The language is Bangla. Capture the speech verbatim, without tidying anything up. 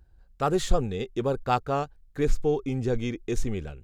তাদের সামনে এবার কাকা, ক্রেসপো, ইনজাঘির এসি মিলান